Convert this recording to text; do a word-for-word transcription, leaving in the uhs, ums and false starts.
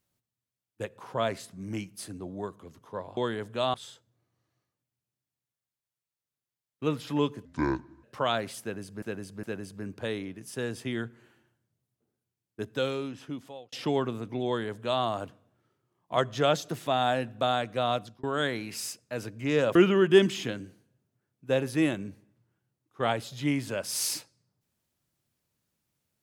that Christ meets in the work of the cross. Glory of God. Let's look at the price that has been that has been that has been paid. It says here that those who fall short of the glory of God are justified by God's grace as a gift through the redemption that is in Christ Jesus.